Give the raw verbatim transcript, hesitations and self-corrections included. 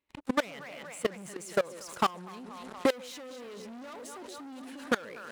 "Granted," said Missus Phillips calmly. "There surely is no such need for hurry.